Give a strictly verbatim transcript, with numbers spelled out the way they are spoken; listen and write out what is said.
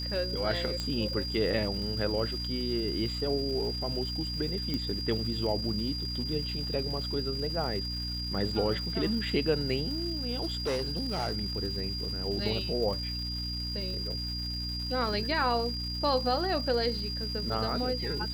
bacana. Eu acho assim, porque é um relógio que esse é o, o famoso custo-benefício. Ele tem um visual bonito, tudo, e a gente entrega umas coisas legais. Mas lógico ah, que ele não chega nem, nem aos pés de um Garmin, por exemplo, né? Ou Sim. do Apple Watch. Sim. Entendeu? Não, legal. Pô, valeu pelas dicas. Eu vou Nada, dar uma olhada.